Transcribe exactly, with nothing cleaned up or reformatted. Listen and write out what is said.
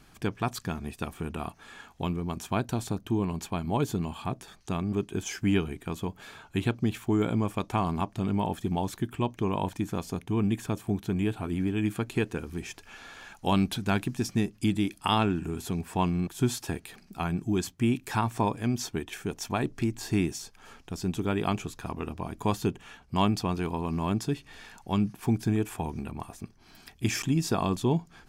der Platz gar nicht dafür da. Und wenn man zwei Tastaturen und zwei Mäuse noch hat, dann wird es schwierig. Also ich habe mich früher immer vertan, habe dann immer auf die Maus gekloppt oder auf die Tastatur, nichts hat funktioniert, habe ich wieder die verkehrte erwischt. Und da gibt es eine Ideallösung von Systec, ein U S B-K V M-Switch für zwei P Cs. Da sind sogar die Anschlusskabel dabei, kostet neunundzwanzig Euro neunzig und funktioniert folgendermaßen. Ich schließe also